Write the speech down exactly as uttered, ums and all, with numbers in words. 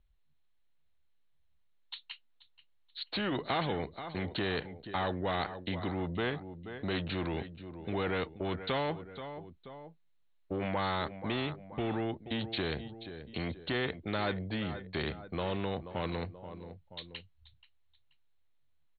Stew ahụ nke agwa igurube mejuru nwere ụtọ umami pụrụ iche nke na-adị ite n'ọnụ ọnụ.